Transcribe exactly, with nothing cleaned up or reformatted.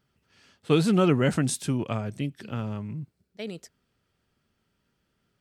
So this is another reference to, uh, I think... Um, they need to...